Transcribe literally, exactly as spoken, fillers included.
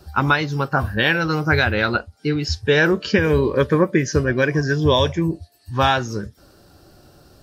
a mais uma Taverna da Tagarela. Eu espero que eu... Eu tava pensando agora que às vezes o áudio vaza.